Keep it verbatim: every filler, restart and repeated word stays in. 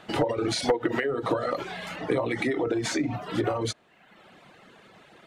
part of the smoke and mirror crowd. They only get what they see, you know.